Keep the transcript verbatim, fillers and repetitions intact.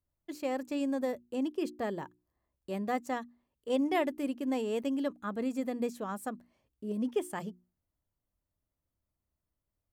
Share ചെയ്യുന്നത് എനിക്കിഷ്ടല്ല. എന്താച്ചാ എന്റെ അടുത്തിരിക്കുന്ന ഏതെങ്കിലും അപരിചിതന്റെ ശ്വാസം എനിക്ക് സഹി